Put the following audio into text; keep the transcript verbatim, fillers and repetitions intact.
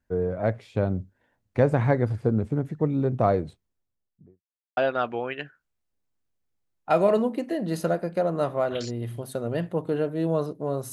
اكشن، كذا حاجه في الفيلم. الفيلم فيه كل اللي انت عايزه. Olha na boina. Agora eu nunca entendi. Será que aquela navalha ali funciona mesmo? Porque eu já vi umas, umas